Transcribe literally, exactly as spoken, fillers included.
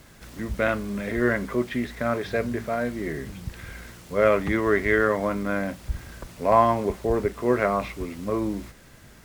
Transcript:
You've been here in Cochise County seventy-five years. Well, you were here when, uh, long before the courthouse was moved